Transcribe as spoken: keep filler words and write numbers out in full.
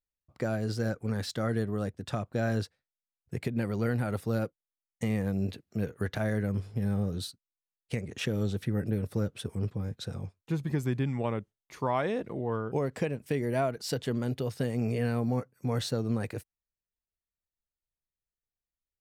guys that when I started were like the top guys. They could never learn how to flip, and it retired them. You know, it was, can't get shows if you weren't doing flips at one point. So just because they didn't want to try it, or or couldn't figure it out. It's such a mental thing, you know, more more so than like a